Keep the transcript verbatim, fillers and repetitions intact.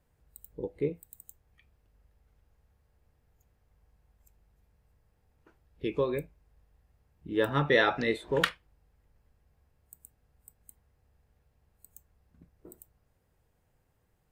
Okay, ठीक हो गया। यहां पे आपने इसको